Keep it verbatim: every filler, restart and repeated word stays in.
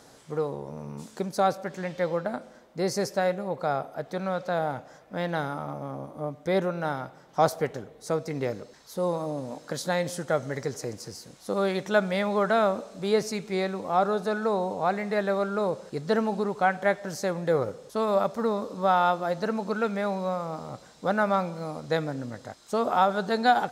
ఇప్పుడు కిమ్స్ హాస్పిటల్ అంటే కూడా దేశ స్థాయిలో ఒక అత్యున్నతమైన పేరున్న హాస్పిటల్ సౌత్ ఇండియాలో. So Krishna institute of medical sciences. So ఇట్లా మేము కూడా బిఎస్సిపిఎలు ఆ రోజుల్లో ఆల్ ఇండియా లెవెల్లో ఇద్దరు ముగ్గురు కాంట్రాక్టర్సే ఉండేవారు. సో అప్పుడు ఇద్దరు ముగ్గురులో మేము వన్ అమాంగ్ దెమ్ అన్నమాట. సో ఆ విధంగా